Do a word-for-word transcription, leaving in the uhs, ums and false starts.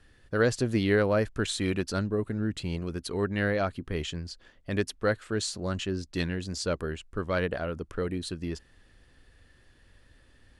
The rest of the year, life pursued its unbroken routine with its ordinary occupations, and its breakfasts, lunches, dinners, and suppers provided out of the produce of the estate.